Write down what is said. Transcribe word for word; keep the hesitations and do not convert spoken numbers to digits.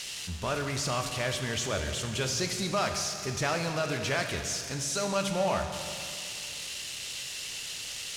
Buttery soft cashmere sweaters from just sixty bucks, Italian leather jackets, and so much more.